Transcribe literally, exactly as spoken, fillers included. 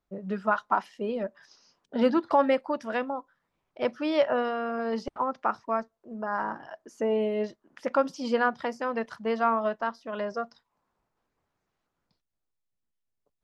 devoirs pas faits. Je doute qu'on m'écoute vraiment. Et puis, euh, j'ai honte parfois. Bah, c'est, c'est comme si j'ai l'impression d'être déjà en retard sur les autres.